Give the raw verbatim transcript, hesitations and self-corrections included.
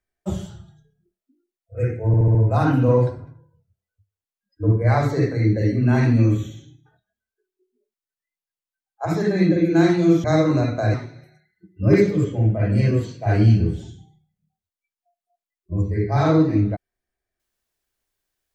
recordando lo que hace treinta y un años, hace treinta y un años dejaron la tarea, nuestros compañeros caídos, nos dejaron en